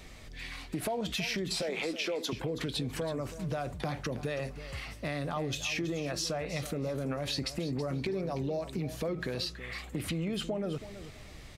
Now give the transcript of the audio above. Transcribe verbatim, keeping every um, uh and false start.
If I was to shoot, say, headshots or portraits in front of that backdrop there, and I was shooting at, say, f eleven or f sixteen, where I'm getting a lot in focus, if you use one of the